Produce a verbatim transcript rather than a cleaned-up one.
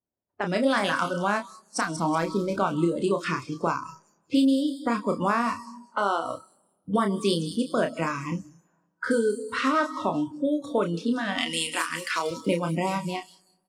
แต่ไม่เป็นไรล่ะเอาเป็นว่าสั่งสองร้อยชิ้นไปก่อนเหลือดีกว่าขาดดีกว่าทีนี้ปรากฏว่าเอ่อวันจริงที่เปิดร้านคือภาพของผู้คนที่มาในร้านเขาในวันแรกเนี่ย